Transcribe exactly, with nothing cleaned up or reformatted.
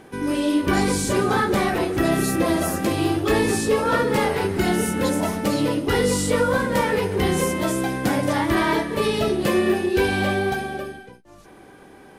We wish you a Merry Christmas. We wish you a Merry Christmas. We wish you a Merry Christmas and a Happy New Year.